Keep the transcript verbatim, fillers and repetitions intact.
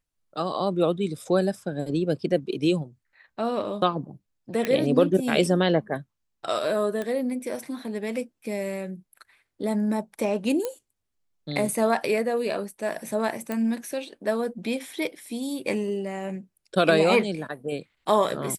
اه اه بيقعدوا يلفوها لفة غريبة كده بإيديهم. اه اه. صعبة. ده غير يعني ان برضو عايزة انتي ملكة. اه آه، ده غير ان انتي اصلا خلي بالك، آه، لما بتعجني، آه، مم. سواء يدوي او است... سواء ستاند ميكسر دوت بيفرق في ال- طريان العرق. العجاء. اه. اه